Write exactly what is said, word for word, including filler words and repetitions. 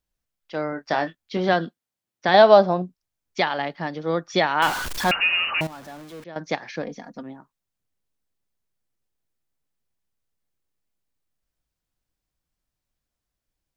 就是咱就像咱要不要从甲来看，就说甲它啊，咱们就这样假设一下，怎么样？